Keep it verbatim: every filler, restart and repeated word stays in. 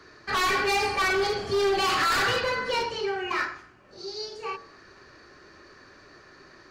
കമ്മിറ്റിയുടെ ആഭിമുഖ്യത്തിലുള്ള ഈ